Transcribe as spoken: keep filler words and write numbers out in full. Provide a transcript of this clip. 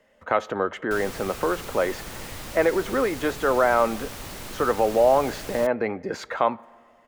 customer experience in the first place. And it was really just around sort of a long-standing discomfort